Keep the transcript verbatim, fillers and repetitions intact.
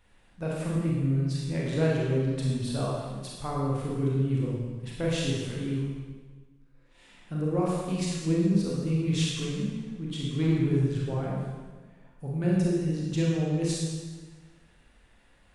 that from ignorance he exaggerated to himself its power for good and evil, especially for evil. And the rough east winds of the English spring, which agreed with his wife, augmented his general mis-